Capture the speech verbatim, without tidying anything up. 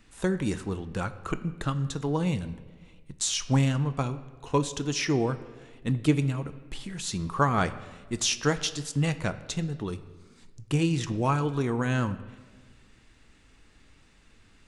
thirtieth little duck couldn't come to the land. It swam about close to the shore, and giving out a piercing cry, it stretched its neck up timidly, gazed wildly around,